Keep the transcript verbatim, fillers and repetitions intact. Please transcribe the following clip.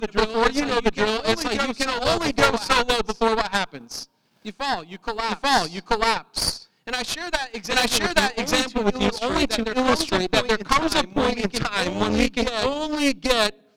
the drill before is, you know the drill, it's like you can only go so low before what happens? You fall, you collapse. You fall, you collapse. And I share that example, and I share that example with you only to illustrate that there comes a point in time when we can only get